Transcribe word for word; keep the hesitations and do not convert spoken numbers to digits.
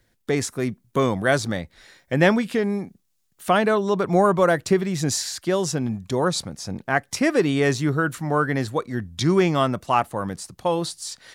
basically, boom, resume. And then we can find out a little bit more about activities and skills and endorsements. And activity, as you heard from Morgan, is what you're doing on the platform. It's the posts,